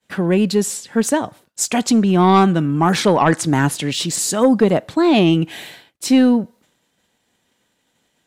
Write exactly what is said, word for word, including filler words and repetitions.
courageous herself, stretching beyond the martial arts masters she's so good at playing to